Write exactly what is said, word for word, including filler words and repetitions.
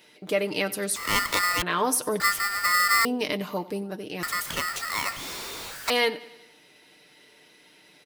getting answers from someone else or and hoping that the answer. And